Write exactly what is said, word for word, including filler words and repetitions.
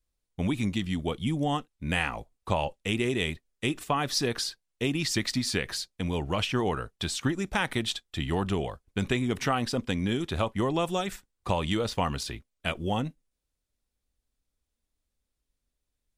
when we can give you what you want now. Call eight eight eight, eight five six, eight zero six six and we'll rush your order, discreetly packaged, to your door. Been thinking of trying something new to help your love life? Call U S Pharmacy at one